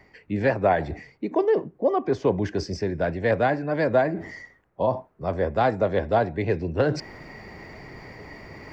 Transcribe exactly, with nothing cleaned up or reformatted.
e verdade. E quando, quando a pessoa busca sinceridade e verdade, na verdade, ó, na verdade, da verdade, bem redundante,